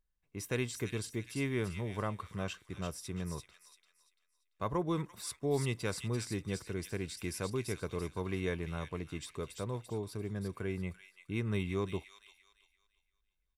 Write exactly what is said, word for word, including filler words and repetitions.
исторической перспективе, ну, в рамках наших пятнадцати минут. Попробуем вспомнить и осмыслить некоторые исторические события, которые повлияли на политическую обстановку в современной Украине и на ее дух.